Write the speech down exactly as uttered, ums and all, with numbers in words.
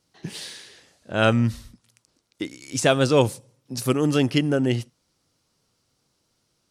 ähm, ich sage mal so, von unseren Kindern nicht